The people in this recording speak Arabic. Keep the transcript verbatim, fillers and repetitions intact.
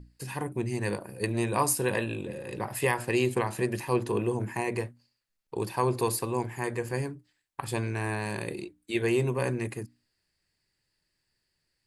تتحرك من هنا بقى ان القصر ال- الع- فيه عفاريت، والعفاريت بتحاول تقول لهم حاجة وتحاول توصل لهم حاجة، فاهم؟ عشان آه، يبينوا بقى ان كده.